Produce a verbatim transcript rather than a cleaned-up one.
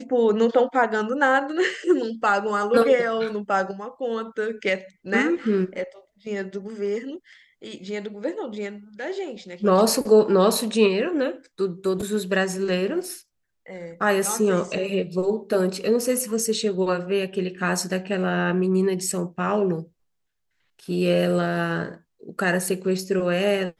tipo, não estão pagando nada, né? Não pagam Não. aluguel, não pagam uma conta, que é, né? Uhum. É todo dinheiro do governo. E dinheiro do governo, não, dinheiro da gente, né? Que a gente Nosso, go- nosso dinheiro, né? Do, todos os brasileiros. é. Ai, assim, Nossa, ó, isso é é. revoltante. Eu não sei se você chegou a ver aquele caso daquela menina de São Paulo, que ela, o cara sequestrou ela,